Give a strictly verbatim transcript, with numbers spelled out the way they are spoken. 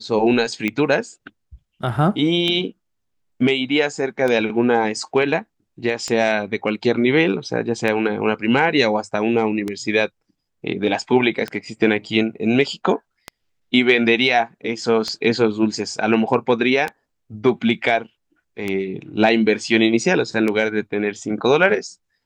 o unas frituras Ajá. y me iría cerca de alguna escuela, ya sea de cualquier nivel, o sea, ya sea una, una primaria o hasta una universidad eh, de las públicas que existen aquí en, en México, y vendería esos, esos dulces. A lo mejor podría duplicar eh, la inversión inicial, o sea, en lugar de tener cinco dólares,